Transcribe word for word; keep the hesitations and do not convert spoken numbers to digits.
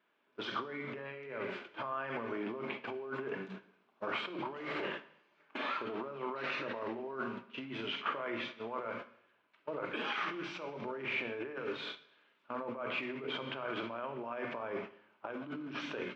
It's a great day of time when we look toward and are so grateful for the resurrection of our Lord Jesus Christ. And what a what a true celebration it is. I don't know about you, but sometimes in my own life I, I lose faith